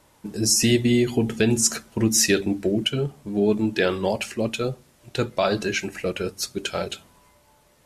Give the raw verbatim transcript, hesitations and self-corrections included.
Sewerodwinsk produzierten Boote wurden der Nordflotte und der Baltischen Flotte zugeteilt.